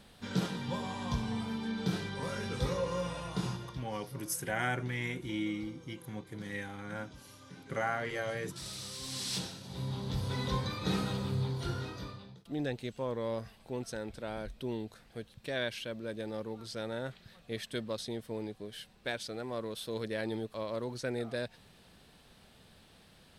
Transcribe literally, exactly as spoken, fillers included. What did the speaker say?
Como frustrarme y, y como que me da rabia a veces. Mindenképp arra koncentráltunk, hogy kevesebb legyen a rockzene, és több a szimfonikus. Persze nem arról szól, hogy elnyomjuk a rockzenét, de